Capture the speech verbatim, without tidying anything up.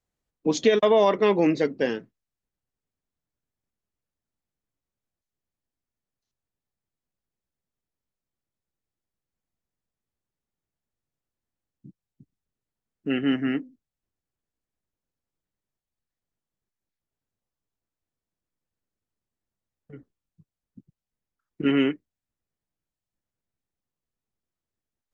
उसके अलावा और कहाँ घूम सकते हैं? हम्म हम्म हम्म। हम्म हम्म।